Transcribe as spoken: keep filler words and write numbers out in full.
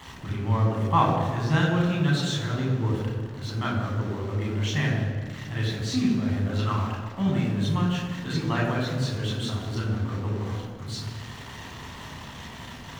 Would he morally follow? Is that what he necessarily would, as a member of the world of the understanding, and is conceived by him as an odd, only inasmuch as he likewise considers himself as a member of the world?